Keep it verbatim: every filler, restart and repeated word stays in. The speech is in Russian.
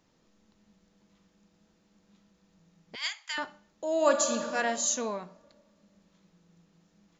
Это очень хорошо.